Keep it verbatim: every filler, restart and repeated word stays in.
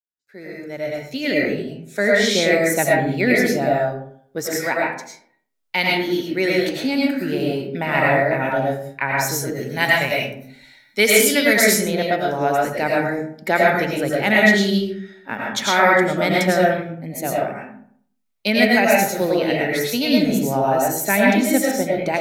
Prove that a theory first shared seventy years ago was correct, and we really can create matter out of absolutely nothing. This universe is made up of laws that govern, govern things like energy, um, charge, momentum, and so on. In the quest to fully understand these laws, scientists have spent decades